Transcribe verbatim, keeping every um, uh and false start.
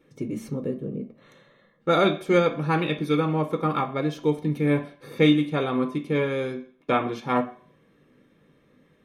اکتیویسم بدونید. و توی همین اپیزودم ما فکر کنم اولش گفتیم که خیلی کلماتی که در موردش حرف